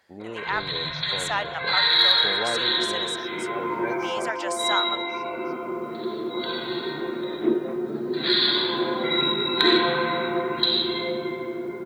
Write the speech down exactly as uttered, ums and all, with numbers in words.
In the afternoon, inside an apartment building for senior citizens. These are just some of